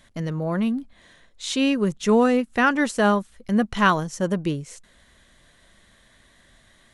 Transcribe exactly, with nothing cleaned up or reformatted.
In the morning, she with joy found herself in the palace of the Beast.